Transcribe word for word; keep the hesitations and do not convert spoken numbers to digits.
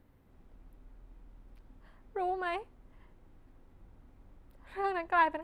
รู้ไหมเรื่องนั้นกลายเป็น